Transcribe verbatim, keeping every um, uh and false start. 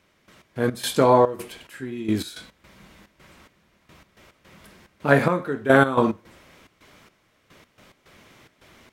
and starved trees. I hunkered down